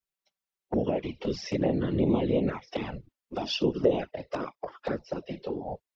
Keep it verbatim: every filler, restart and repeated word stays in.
Ugaritu ziren animalien artean basurdea eta orkatza ditugu.